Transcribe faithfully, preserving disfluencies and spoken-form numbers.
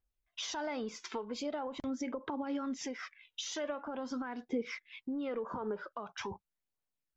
Szaleństwo wyzierało się z jego pałających, szeroko rozwartych, nieruchomych oczu.